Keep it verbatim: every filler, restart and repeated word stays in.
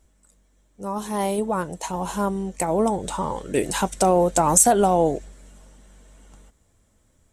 我喺橫頭磡九龍塘聯合道盪失路